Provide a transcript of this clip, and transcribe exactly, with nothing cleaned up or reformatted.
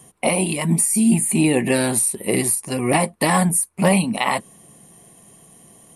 A M C Theatres is the Red Dance playing at?